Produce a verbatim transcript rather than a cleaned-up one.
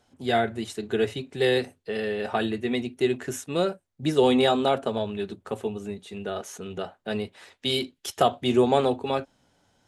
yerde işte grafikle e, halledemedikleri kısmı biz oynayanlar tamamlıyorduk kafamızın içinde aslında. Hani bir kitap, bir roman okumak